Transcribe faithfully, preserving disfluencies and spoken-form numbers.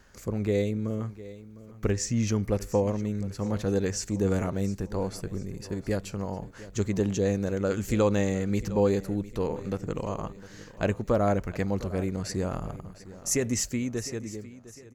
platform game, precision platforming, insomma c'ha delle sfide veramente toste, quindi se vi piacciono giochi del genere, la, il filone Meat Boy e tutto, andatevelo a, a recuperare perché è molto carino sia, sia di sfide sia di game.